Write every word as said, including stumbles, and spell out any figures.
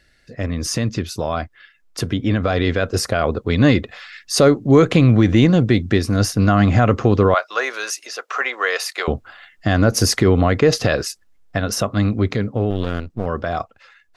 and incentives lie to be innovative at the scale that we need. So working within a big business and knowing how to pull the right levers is a pretty rare skill. And that's a skill my guest has. And it's something we can all learn more about.